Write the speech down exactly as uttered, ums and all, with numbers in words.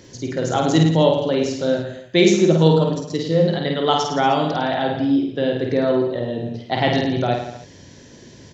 because I was in fourth place for basically the whole competition, and in the last round I, I beat the, the girl um, ahead of me by